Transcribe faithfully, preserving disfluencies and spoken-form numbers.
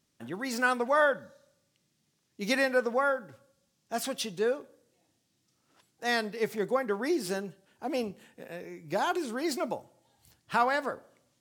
You reason on the Word. You get into the Word. That's what you do. And if you're going to reason, I mean, uh, God is reasonable. However,